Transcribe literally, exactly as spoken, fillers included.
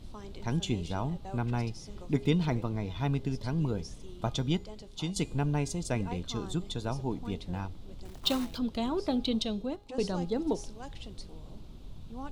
Tháng Truyền giáo năm nay được tiến hành vào ngày hai mươi tư tháng mười và cho biết chiến dịch năm nay sẽ dành để trợ giúp cho giáo hội Việt Nam. Trong thông cáo đăng trên trang web Hội đồng Giám mục,